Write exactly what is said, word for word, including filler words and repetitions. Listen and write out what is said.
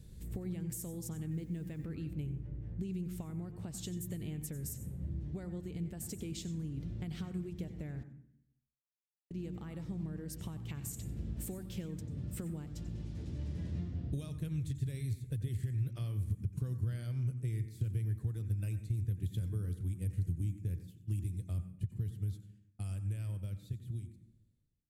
Four young souls on a mid-November evening, leaving far more questions than answers. Where will the investigation lead, and how do we get there? City of Idaho Murders Podcast. Four killed for what? Welcome to today's edition of the program. It's uh, being recorded on the nineteenth of December as we enter the week that's leading up to Christmas. Uh, now about six weeks.